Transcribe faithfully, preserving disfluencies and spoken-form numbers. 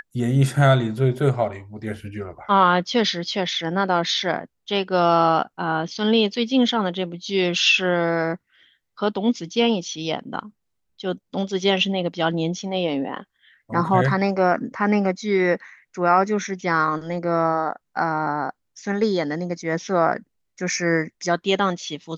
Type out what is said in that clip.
演艺生涯里最最好的一部电视剧了吧？啊，确实确实，那倒是。这个呃，孙俪最近上的这部剧是和董子健一起演的，就董子健是那个比较年轻的演员，然后 OK，他那个他那个剧主要就是讲那个呃孙俪演的那个角色，就是比较跌宕起伏，